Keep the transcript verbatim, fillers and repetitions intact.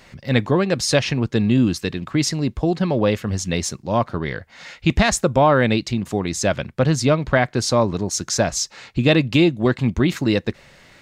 and a growing obsession with the news that increasingly pulled him away from his nascent law career. He passed the bar in eighteen forty-seven, but his young practice saw little success. He got a gig working briefly at the